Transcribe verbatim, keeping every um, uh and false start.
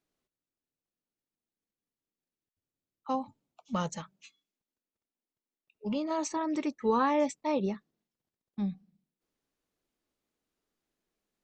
어, 맞아. 우리나라 사람들이 좋아할 스타일이야. 응.